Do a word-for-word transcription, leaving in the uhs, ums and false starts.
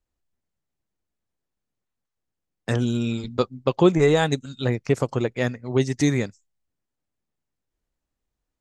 ال... ب... بقول يا يعني لا، كيف اقول لك يعني فيجيتيريان.